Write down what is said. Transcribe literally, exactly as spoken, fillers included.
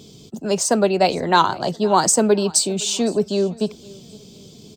like, somebody that you're not, like, you want somebody to shoot with you be